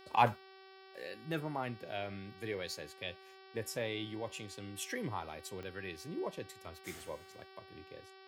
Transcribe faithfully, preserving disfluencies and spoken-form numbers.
I uh, never mind um, video essays. Okay, let's say you're watching some stream highlights or whatever it is, and you watch it at two times speed as well. Because like, fuck it, who cares?